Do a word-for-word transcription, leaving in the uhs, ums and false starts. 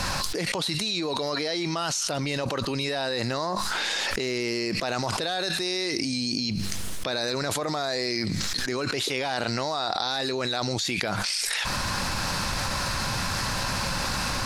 es positivo, como que hay más también oportunidades, ¿no? Eh, para mostrarte y, y para de alguna forma eh, de golpe llegar, ¿no? A, a algo en la música.